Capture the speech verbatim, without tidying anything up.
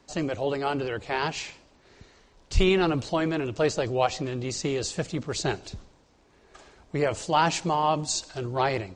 but holding on to their cash. Teen unemployment in a place like Washington, D C is fifty percent. We have flash mobs and rioting.